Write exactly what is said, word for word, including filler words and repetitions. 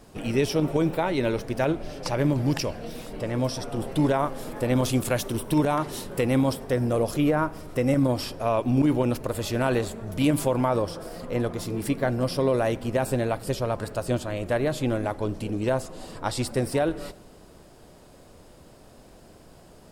Y de eso en Cuenca y en el hospital sabemos mucho. Tenemos estructura, tenemos infraestructura, tenemos tecnología, tenemos uh, muy buenos profesionales bien formados en lo que significa no solo la equidad en el acceso a la prestación sanitaria, sino en la continuidad asistencial.